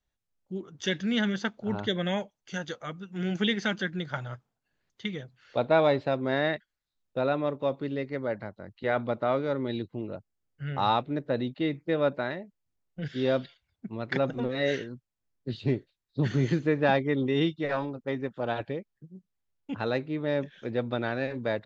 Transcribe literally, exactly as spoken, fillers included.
कू- चटनी हमेशा कूट हाँ। के बनाओ। क्या ज- अब मूंगफली के साथ चटनी खाना, ठीक है। पता भाई साहब, मैं कलम और कॉपी लेके बैठा था कि आप बताओगे और मैं लिखूंगा। हम्म। आपने तरीके इतने बताए कि अब मतलब मैं फिर से जाके ले ही के आऊंगा कहीं से पराठे। हालांकि मैं जब बनाने बैठ